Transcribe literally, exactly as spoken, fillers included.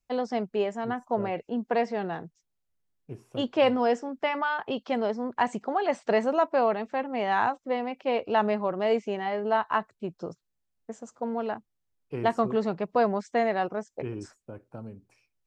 que los empiezan a comer Exacto, impresionante. Y que exacto. no es un tema, y que no es un, así como el estrés es la peor enfermedad, créeme que la mejor medicina es la actitud. Esa es como la, la Eso, conclusión que podemos tener al respecto. exactamente.